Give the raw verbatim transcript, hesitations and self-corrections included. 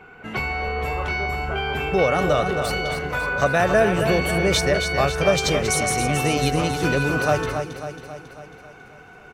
Bu oran daha da yüksek. Haberler yüzde otuz beşte, arkadaş çevresi ise yüzde yirmi iki ile bunu takip ediyor.